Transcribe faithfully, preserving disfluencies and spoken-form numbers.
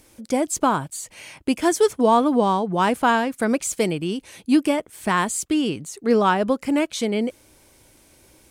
Dead spots. Because with wall-to-wall Wi-Fi from Xfinity, you get fast speeds, reliable connection in